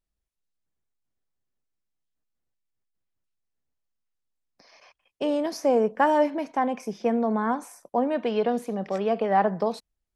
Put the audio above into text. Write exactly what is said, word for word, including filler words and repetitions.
Y no sé, cada vez me están exigiendo más. Hoy me pidieron si me podía quedar dos